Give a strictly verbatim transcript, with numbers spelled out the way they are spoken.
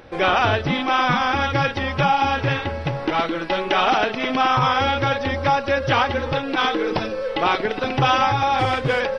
ગંગાજીમાં ગજ ગાજ ગાગડતંગ ગાજીમાં ગજ ગાજ ચાગડતંગ નાગડતંગ બાગડતંગ બાગ